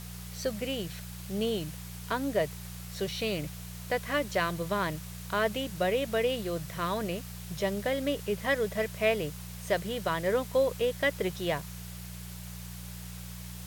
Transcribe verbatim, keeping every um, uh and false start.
सुग्रीव, नील, अंगद, सुषेण, तथा जांबवान, आदि बड़े बड़े योद्धाओं ने, जंगल में इधर उधर फैले, सभी वानरों को एकत्र किया।